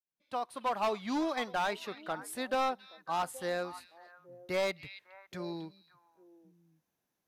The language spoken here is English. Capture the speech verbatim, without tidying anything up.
talks about how you and I should consider ourselves dead to